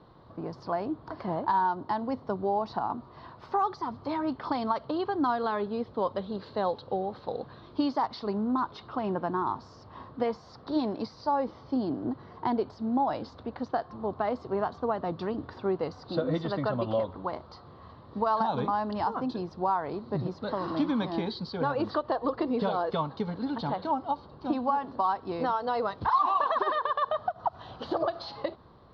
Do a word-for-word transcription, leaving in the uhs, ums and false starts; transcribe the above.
obviously. Okay. Um, and with the water, frogs are very clean. Like, even though, Larry, you thought that he felt awful, he's actually much cleaner than us. Their skin is so thin and it's moist because that, well, basically that's the way they drink, through their skin. So he just so they've got to be kept wet. Well, Carly, at the moment, I think he's worried, but he's probably... Give him a yeah. kiss and see what no, happens. No, he's got that look in his go, eyes. Go on, give it a little jump. Okay. Go on, off. Go he on. won't bite you. No, no, he won't. He's on my chest.